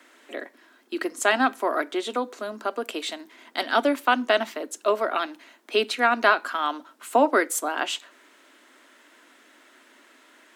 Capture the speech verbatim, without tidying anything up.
You can sign up for our digital plume publication and other fun benefits over on patreon.com forward slash